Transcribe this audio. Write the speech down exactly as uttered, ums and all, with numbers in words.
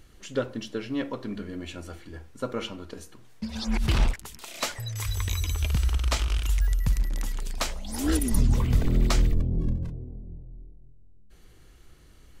Przydatny czy też nie, o tym dowiemy się za chwilę. Zapraszam do testu.